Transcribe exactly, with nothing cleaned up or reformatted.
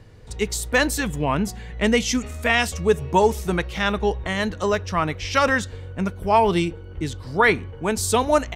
expensive ones, and they shoot fast with both the mechanical and electronic shutters, and the quality is great. When someone